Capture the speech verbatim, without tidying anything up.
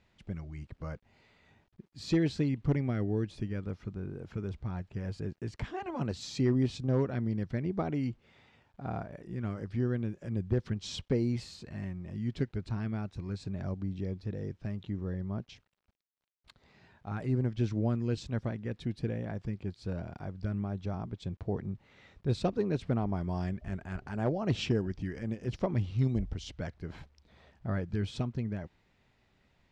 it's been a week, but seriously, putting my words together for the for this podcast is, is kind of on a serious note. I mean, if anybody, uh, you know, if you're in a, in a different space and you took the time out to listen to L B J today, thank you very much. Uh, even if just one listener, if I get to today, I think it's uh, I've done my job. It's important. There's something that's been on my mind, and, and, and I want to share with you, and it's from a human perspective. All right, there's something that